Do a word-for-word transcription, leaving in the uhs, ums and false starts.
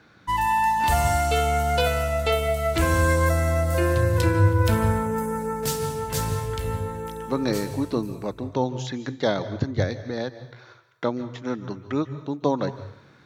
Văn nghệ cuối tuần và Tuấn Tôn xin kính chào quý thính giả ét bê ét. Trong chương trình tuần trước, Tuấn Tôn đã